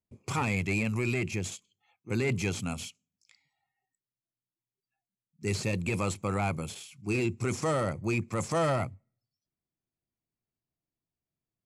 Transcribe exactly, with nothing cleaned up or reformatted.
piety and religious religiousness. They said, give us Barabbas. We prefer, we prefer